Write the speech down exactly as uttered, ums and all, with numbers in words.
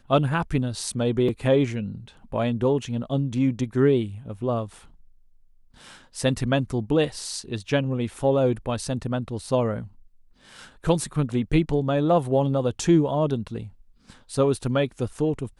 Unhappiness may be occasioned by indulging an undue degree of love. Sentimental bliss is generally followed by sentimental sorrow. Consequently, people may love one another too ardently, so as to make the thought of